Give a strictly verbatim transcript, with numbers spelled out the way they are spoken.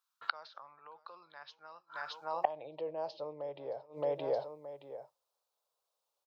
broadcast on local, national, national, and international media. Media. Media.